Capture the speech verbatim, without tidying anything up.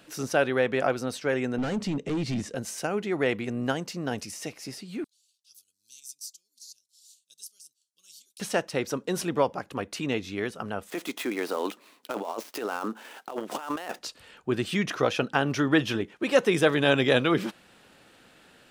in Saudi Arabia. I was in Australia in the nineteen eighties and Saudi Arabia in nineteen ninety-six. You see, you cassette tapes, I'm instantly brought back to my teenage years. I'm now fifty-two years old. I was, still am, a whamette with a huge crush on Andrew Ridgeley. We get these every now and again, don't we?